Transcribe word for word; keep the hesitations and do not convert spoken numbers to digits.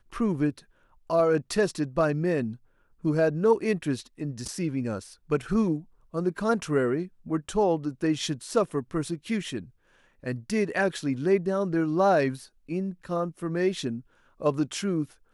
prove it are attested by men who had no interest in deceiving us, but who, on the contrary, were told that they should suffer persecution, and did actually lay down their lives in confirmation of the truth